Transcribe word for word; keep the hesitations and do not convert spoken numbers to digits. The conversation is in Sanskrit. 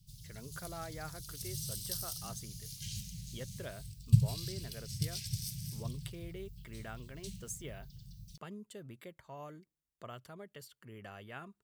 शृङ्खलायाः कृते सज्जः आसीत्, यत्र बाम्बेनगरस्य वङ्खेडे क्रीडाङ्गणे तस्य पञ्चविकेट्हाल् प्रथमटेस्ट्क्रीडायां